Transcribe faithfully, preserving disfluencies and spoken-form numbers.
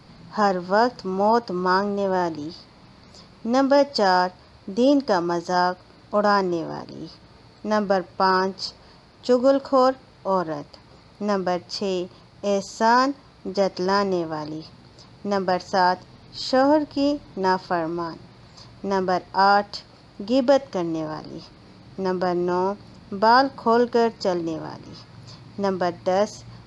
हर वक्त मौत मांगने वाली। नंबर चार, दीन का मजाक उड़ाने वाली। नंबर पाँच, चुगलखोर औरत। नंबर छः, एहसान जतलाने वाली। नंबर सात, शौहर की नाफरमान। नंबर आठ, गिबत करने वाली। नंबर नौ, बाल खोलकर चलने वाली। नंबर दस,